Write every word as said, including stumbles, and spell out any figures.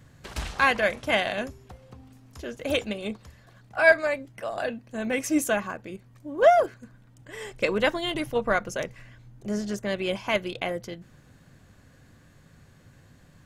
I don't care. Just hit me. Oh my god, that makes me so happy. Woo! Okay, we're definitely gonna do four per episode. This is just gonna be a heavy edited